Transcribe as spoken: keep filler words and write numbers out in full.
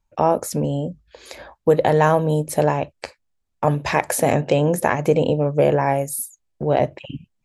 asked me would allow me to like unpack certain things that I didn't even realize were a thing.